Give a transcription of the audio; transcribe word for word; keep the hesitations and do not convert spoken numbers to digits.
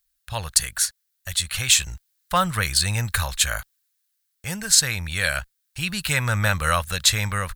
politics, education, fundraising, and culture. In the same year, he became a member of the Chamber of